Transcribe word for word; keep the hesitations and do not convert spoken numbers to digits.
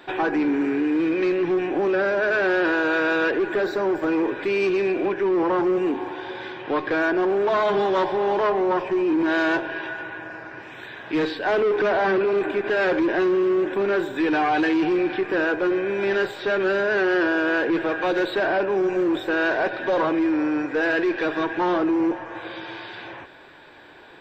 أحد منهم أولئك سوف يؤتيهم أجورهم وكان الله غفورا رحيما. يسألك أهل الكتاب أن تنزل عليهم كتابا من السماء فقد سألوا موسى أكبر من ذلك فقالوا